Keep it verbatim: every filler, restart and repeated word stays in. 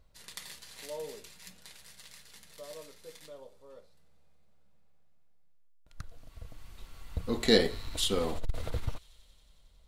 Slowly. Start on the thick metal first. Okay, so